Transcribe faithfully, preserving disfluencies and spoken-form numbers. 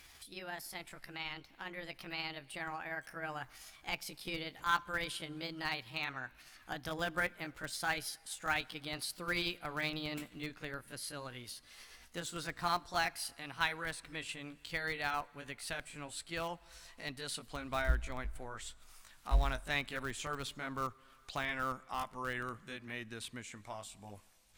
U S Central Command, under the command of General Eric Kurilla, executed Operation Midnight Hammer, a deliberate and precise strike against three Iranian nuclear facilities. This was a complex and high-risk mission carried out with exceptional skill and discipline by our joint force. I want to thank every service member, planner, operator that made this mission possible.